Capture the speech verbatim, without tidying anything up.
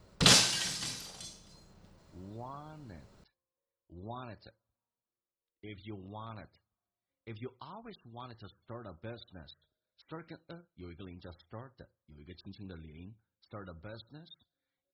Want it. Want it. If you want it. If you always wanted to start a business. Start 跟 呃 有一个零叫 start 有一个轻轻的零 start a business.